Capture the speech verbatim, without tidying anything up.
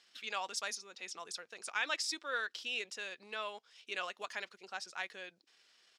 you know, all the spices and the taste and all these sort of things. So I'm like super keen to know, you know, like what kind of cooking classes I could